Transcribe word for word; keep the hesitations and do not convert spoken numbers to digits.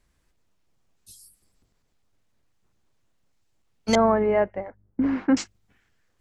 No, olvídate.